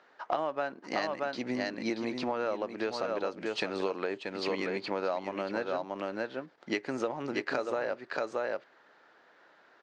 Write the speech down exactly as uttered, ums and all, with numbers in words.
Ama ben yani, Ama ben iki bin yirmi iki yani model alabiliyorsan biraz bütçeni zorlayıp iki bin yirmi iki model almanı öneririm. Almanı öneririm. Yakın zamanda bir kaza yap, bir kaza yap.